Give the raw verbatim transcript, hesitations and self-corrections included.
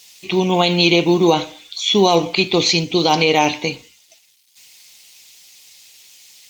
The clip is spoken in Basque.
Tu nuen nire burua, zu aurkitu zintudanera arte.